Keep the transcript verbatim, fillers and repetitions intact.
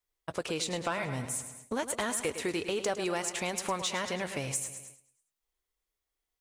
Application environments. Let's ask it through the A W S Transform chat interface.